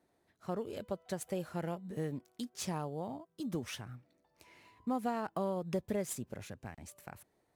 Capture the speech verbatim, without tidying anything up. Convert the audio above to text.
Choruje podczas tej choroby i ciało, i dusza. Mowa o depresji, proszę Państwa.